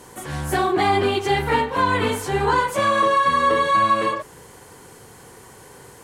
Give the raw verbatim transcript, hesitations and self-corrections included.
So many different parties to attend.